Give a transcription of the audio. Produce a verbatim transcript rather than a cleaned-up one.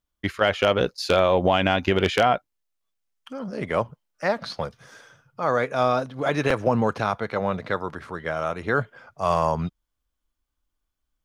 refresh of it. So why not give it a shot? Oh, there you go. Excellent. All right. Uh, I did have one more topic I wanted to cover before we got out of here. Um,